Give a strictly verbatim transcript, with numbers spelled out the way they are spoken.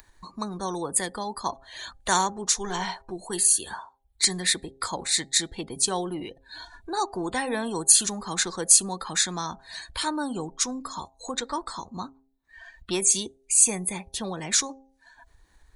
梦到了我在高考答不出来，不会写，真的是被考试支配的焦虑。那古代人有期中考试和期末考试吗？他们有中考或者高考吗？别急，现在听我来说。